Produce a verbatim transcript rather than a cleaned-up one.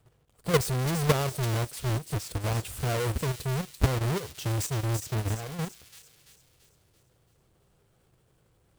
Okay, so news about for next week is to watch Friday the thirteenth, Party at J C D's Manhattan.